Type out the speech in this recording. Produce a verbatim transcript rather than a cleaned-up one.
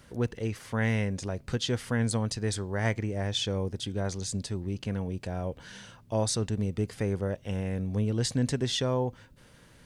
with a friend. Like, put your friends onto this raggedy ass show that you guys listen to week in and week out. Also, do me a big favor, and when you're listening to the show,